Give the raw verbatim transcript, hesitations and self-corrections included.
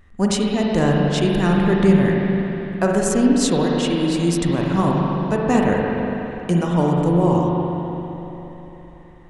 When she had done, she found her dinner, of the same sort she was used to at home, but better, in the hole of the wall.